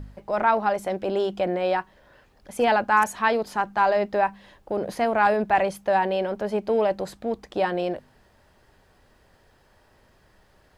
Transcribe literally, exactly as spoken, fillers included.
kun on rauhallisempi liikenne ja siellä taas hajut saattaa löytyä, kun seuraa ympäristöä, niin on tosi tuuletusputkia, niin